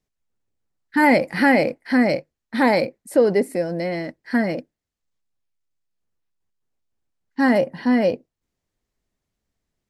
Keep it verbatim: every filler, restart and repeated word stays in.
はい、はい、はい、はい、そうですよね。はい、はい、はい、